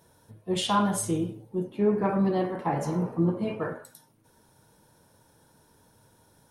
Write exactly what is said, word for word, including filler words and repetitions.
O'Shaughnessy withdrew government advertising from the paper.